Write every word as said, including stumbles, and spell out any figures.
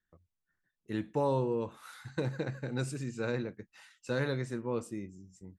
El pogo. No sé si sabes lo que, sabes lo que es el pogo, sí, sí, sí.